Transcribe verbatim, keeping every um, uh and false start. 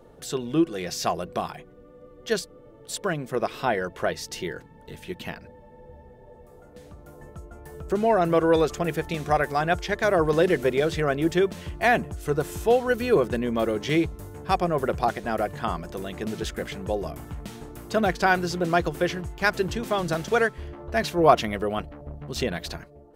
absolutely a solid buy. Just spring for the higher price tier if you can. For more on Motorola's twenty fifteen product lineup, check out our related videos here on YouTube. And for the full review of the new Moto G, hop on over to pocket now dot com at the link in the description below. Till next time, this has been Michael Fisher, Captain Two Phones on Twitter. Thanks for watching, everyone. We'll see you next time.